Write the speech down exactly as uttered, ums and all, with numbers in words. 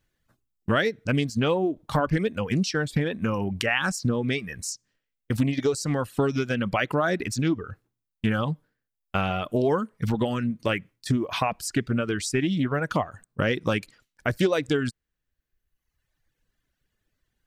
right? That means no car payment, no insurance payment, no gas, no maintenance. If we need to go somewhere further than a bike ride, it's an Uber, you know? Uh, or if we're going like to hop, skip another city, you rent a car, right? Like, I feel like there's